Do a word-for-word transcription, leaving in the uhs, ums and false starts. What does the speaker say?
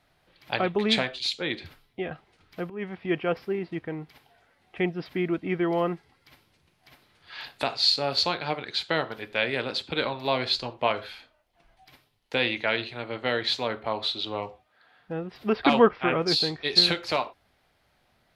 And I believe change the speed. Yeah, I believe if you adjust these, you can change the speed with either one. That's uh, something I haven't experimented there. Yeah, let's put it on lowest on both. There you go. You can have a very slow pulse as well. Yeah, this, this could oh, work for other things it's too. It's hooked up.